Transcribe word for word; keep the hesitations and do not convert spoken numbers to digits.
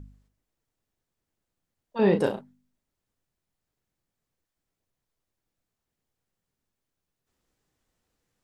对的。